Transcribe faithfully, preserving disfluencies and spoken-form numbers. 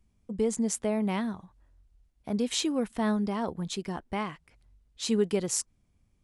business there now. And if she were found out when she got back, she would get a